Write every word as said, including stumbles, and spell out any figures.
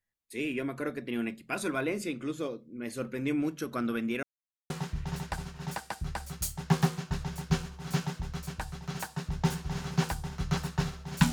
Sí, yo me acuerdo que tenía un equipazo el Valencia, incluso me sorprendió mucho cuando vendieron.